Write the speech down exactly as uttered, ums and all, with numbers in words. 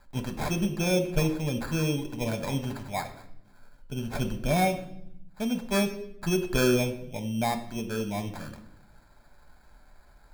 If it should be good, faithful, and true, it will have ages of life. But if it should be bad, from its birth to its burial will not be a very long journey.